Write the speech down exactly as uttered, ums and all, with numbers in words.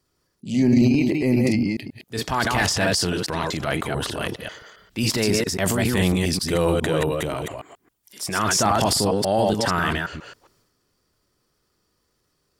You need Indeed. This podcast episode is brought to you by Coors Light. These days, everything is go, go, go. It's nonstop hustle all the time.